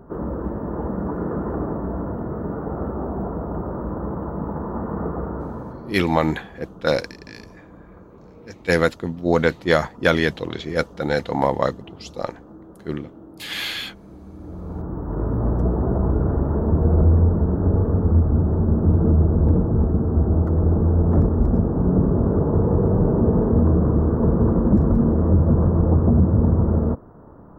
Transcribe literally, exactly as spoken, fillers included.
Ilman, että etteivätkö vuodet ja jäljet olisi jättäneet omaa vaikutustaan. Kyllä.